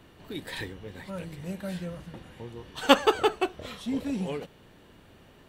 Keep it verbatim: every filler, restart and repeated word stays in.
福井から読めないんだけど。メーカーに電話する。新製品。